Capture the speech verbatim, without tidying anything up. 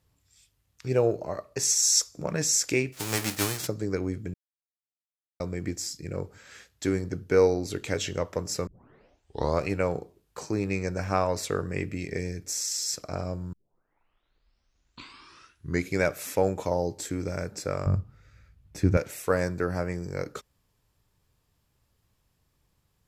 you know, are, want to escape from maybe doing something that we've been doing. Maybe it's, you know, doing the bills or catching up on some, uh, you know, cleaning in the house, or maybe it's um, making that phone call to that uh, to that friend, or having a